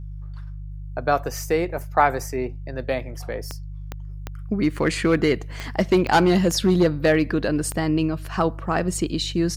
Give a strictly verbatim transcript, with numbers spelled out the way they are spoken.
about the state of privacy in the banking space. We for sure did. I think Amir has really a very good understanding of how privacy issues